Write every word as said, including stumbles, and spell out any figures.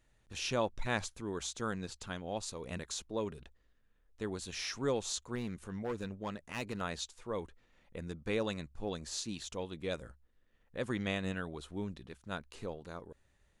The shell passed through her stern this time also and exploded. There was a shrill scream from more than one agonized throat, and the bailing and pulling ceased altogether. Every man in her was wounded, if not killed outright.